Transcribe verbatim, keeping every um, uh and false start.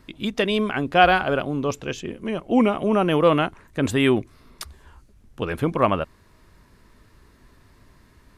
I tenim encara, a veure, un, dos, tres, mira, una, una neurona que ens diu podem fer un programa de